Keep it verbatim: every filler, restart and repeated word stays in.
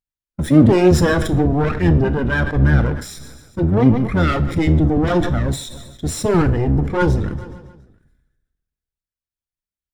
A few days after the war ended at Appomattox, a great crowd came to the White House to serenade the president.